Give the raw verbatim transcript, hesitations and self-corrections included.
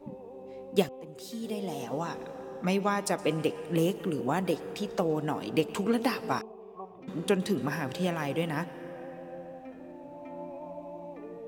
อยากเป็นพี่ได้แล้วอ่ะไม่ว่าจะเป็นเด็กเล็กหรือว่าเด็กที่โตหน่อยเด็กทุกระดับอ่ะจนถึงมหาวิทยาลัยด้วยนะ